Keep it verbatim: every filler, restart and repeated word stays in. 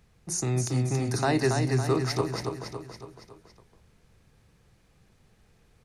Gegen drei der sieben Wirkstoffe.